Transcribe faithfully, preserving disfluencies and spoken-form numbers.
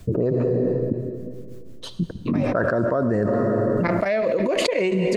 Dentro. Tacar ele pra dentro. Rapaz, eu, eu gostei.